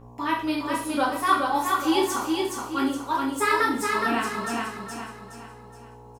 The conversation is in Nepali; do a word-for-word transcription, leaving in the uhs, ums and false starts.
अपार्टमेन्टको सुरक्षा अस्थिर छ अनि अचानक झगडा हुन्छ।